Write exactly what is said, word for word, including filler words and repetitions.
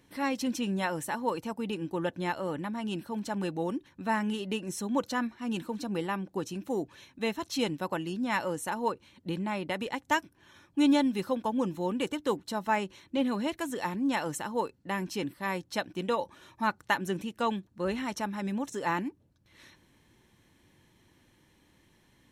khai chương trình nhà ở xã hội theo quy định của Luật Nhà ở năm hai nghìn không trăm mười bốn và Nghị định số một trăm hai nghìn không trăm mười lăm của Chính phủ về phát triển và quản lý nhà ở xã hội đến nay đã bị ách tắc. Nguyên nhân vì không có nguồn vốn để tiếp tục cho vay nên hầu hết các dự án nhà ở xã hội đang triển khai chậm tiến độ hoặc tạm dừng thi công với hai trăm hai mươi mốt dự án.